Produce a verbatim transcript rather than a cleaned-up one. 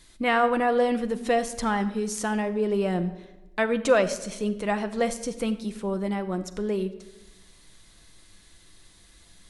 Now, when I learn for the first time whose son I really am, I rejoice to think that I have less to thank you for than I once believed.